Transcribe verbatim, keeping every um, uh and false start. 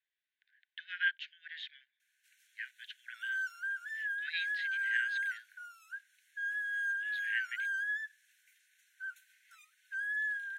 Du har været tro i det små. Jeg har betroet meget. Gå ind til din herres glæde. Og så han med dit.